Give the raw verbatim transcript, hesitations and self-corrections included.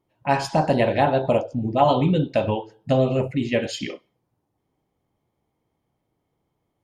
Ha estat allargada per acomodar l'alimentador de la refrigeració.